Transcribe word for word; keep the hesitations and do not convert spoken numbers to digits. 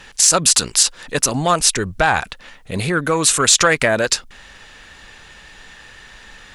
Substance. It's a monster bat, and here goes for a strike at it.